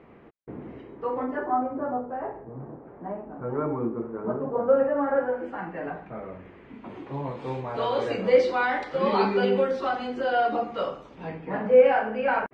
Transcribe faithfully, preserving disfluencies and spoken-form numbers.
तो कोणत्या स्वामींचा भक्त आहे? नाही का? सगळं बोलतो. मग तू गोंदवलेकर महाराजांचं सांग त्याला. तो सिद्धेश्वर तो अक्कलकोट स्वामींचा भक्त म्हणजे अगदी